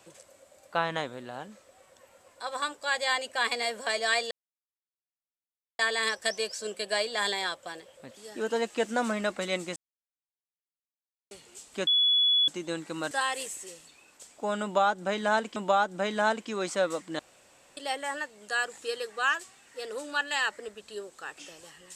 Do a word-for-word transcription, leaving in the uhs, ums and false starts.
काहे नहीं भइल? अब हम का जानी काहे नहीं भइल, आई लाला है देख सुन के गई लाला है अपन। ये बता कितना महीना पहले इनके के दे उनके मर सारी से कोनो बात भइल हाल की बात भइल हाल की वैसा अपने ले ले ना दारू पिए के बाद ये नहीं मरले अपने बेटी को काट ले ले।